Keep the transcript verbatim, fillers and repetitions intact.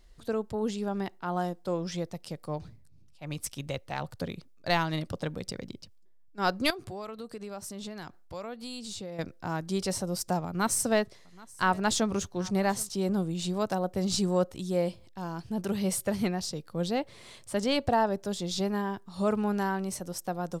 ktorú používame, ale to už je taký ako chemický detail, ktorý reálne nepotrebujete vedieť. No a dňom pôrodu, kedy vlastne žena porodí, že dieťa sa dostáva na svet a v našom brúšku už nerastie nový život, ale ten život je na druhej strane našej kože, sa deje práve to, že žena hormonálne sa dostáva do